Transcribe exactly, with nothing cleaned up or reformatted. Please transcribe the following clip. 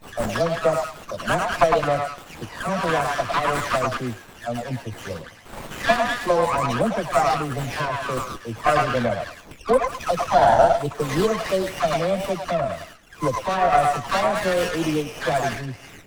and rent debts, but not tight enough to counteract the higher prices and interest rates. Cash flow on rental properties in Casper is harder than ever. Book a call with the Real Estate Financial Planner to apply our proprietary eighty-eight strategy